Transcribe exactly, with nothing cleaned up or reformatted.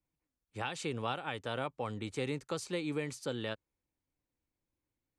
ह्या शेनवार आयतारा पॉंडीचेरींत कसले इवँट्स चल्ल्यात?